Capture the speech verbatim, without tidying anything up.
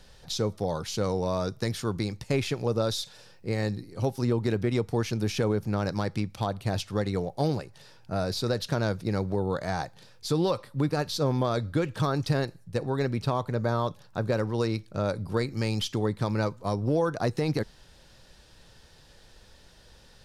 so far. So uh, thanks for being patient with us, and hopefully you'll get a video portion of the show. If not, it might be podcast radio only. Uh, so that's kind of, you know, where we're at. So look, we've got some uh, good content that we're going to be talking about. I've got a really uh, great main story coming up. Uh, Ward, I think